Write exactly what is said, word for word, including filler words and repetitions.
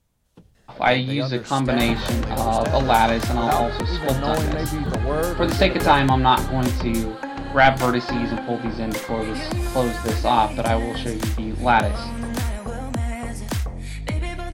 I use a combination of a lattice and I'll also sculpt on this. For the sake of time, I'm not going to grab vertices and pull these in to close this, close this off, but I will show you the lattice.